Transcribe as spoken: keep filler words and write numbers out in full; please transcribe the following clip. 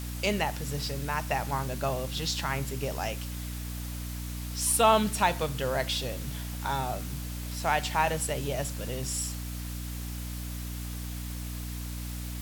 in that position not that long ago of just trying to get like some type of direction. Um, so I try to say yes, but it's